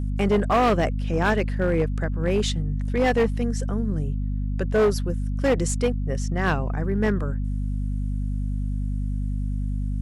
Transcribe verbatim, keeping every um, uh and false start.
and in all that chaotic hurry of preparation, three other things only, but those with clear distinctness now I remember.